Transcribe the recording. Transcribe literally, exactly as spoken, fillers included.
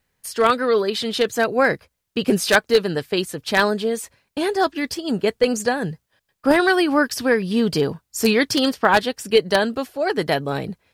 Stronger relationships at work, be constructive in the face of challenges, and help your team get things done. Grammarly works where you do, so your team's projects get done before the deadline.